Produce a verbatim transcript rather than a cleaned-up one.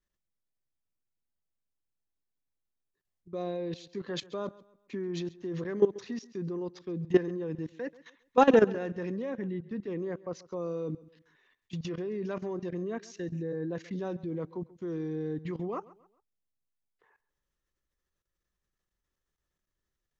Bah, je te cache pas que j'étais vraiment triste dans notre dernière défaite. Pas la, la dernière, les deux dernières, parce que euh, je dirais l'avant-dernière, c'est le- la finale de la Coupe euh, du Roi.